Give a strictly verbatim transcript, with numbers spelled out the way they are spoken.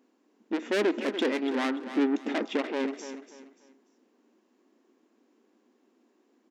Before they capture anyone, they would touch your hands.